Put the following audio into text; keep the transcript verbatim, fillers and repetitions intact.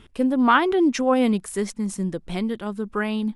Can the mind enjoy an existence independent of the brain?